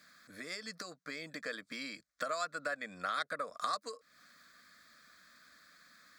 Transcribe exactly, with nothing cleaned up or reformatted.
వేలితో పెయింట్ కలిపి తర్వాత దాన్ని నాకడం ఆపు.